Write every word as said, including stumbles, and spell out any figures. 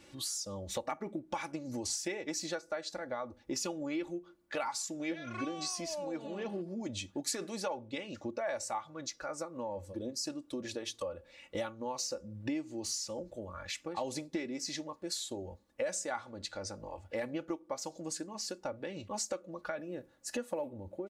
produção, só está preocupado em você, esse já está estragado. Esse é um erro crasso, um erro grandíssimo, um erro, um erro rude. O que seduz alguém, escuta essa, arma de Casanova, grandes sedutores da história, é a nossa devoção, com aspas, aos interesses de uma pessoa. Essa é a arma de Casanova. É a minha preocupação com você. Nossa, você tá bem? Nossa, você tá com uma carinha. Você quer falar alguma coisa?